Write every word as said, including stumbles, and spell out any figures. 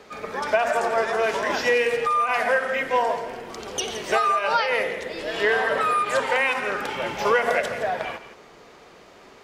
The basketball players really appreciate it. And I heard people say that, hey, your, your fans are terrific.